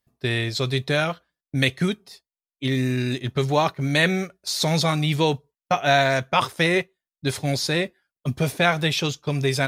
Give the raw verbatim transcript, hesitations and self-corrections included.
des auditeurs m'écoutent, ils, ils peuvent voir que même sans un niveau euh, parfait de français, on peut faire des choses comme des